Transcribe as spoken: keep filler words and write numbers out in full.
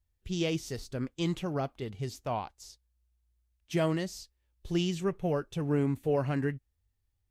P A system interrupted his thoughts. "Jonas, please report to room four hundred.